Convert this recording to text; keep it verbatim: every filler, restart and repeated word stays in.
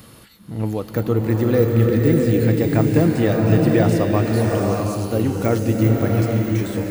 вот, который предъявляет мне претензии, хотя контент я для тебя, собака сутулая, создаю каждый день по несколько часов.